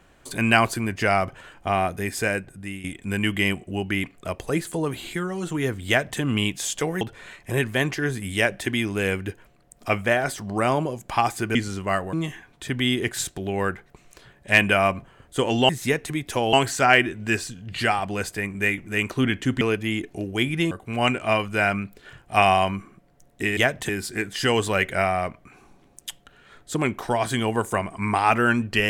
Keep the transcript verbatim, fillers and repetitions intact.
announcing the job, uh, they said the the new game will be a place full of heroes we have yet to meet, stories and adventures yet to be lived, a vast realm of possibilities of artwork to be explored, and um, so along is yet to be told. Alongside this job listing, they they included two people waiting. One of them um, is yet to. It shows like uh, someone crossing over from modern day